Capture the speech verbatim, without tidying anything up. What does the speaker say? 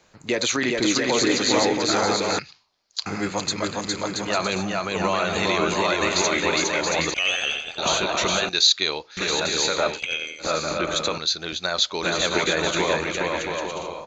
Yeah, just really, yeah, just really positive as well. As well. We'll move on to move on to move on. Yeah, I mean, yeah, I mean, yeah, Ryan Healy was right. Tremendous skill. As I said, um, Lucas Tomlinson, who's now scored in every game as well.